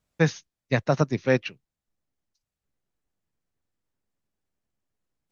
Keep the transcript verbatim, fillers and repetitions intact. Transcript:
Entonces, ya está satisfecho.